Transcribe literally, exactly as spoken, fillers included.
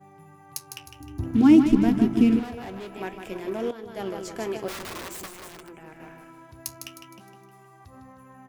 Mwai Kibaki ker mar Kenya nolandi loch kane